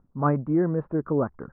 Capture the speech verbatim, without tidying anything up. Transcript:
My dear Mister Collector,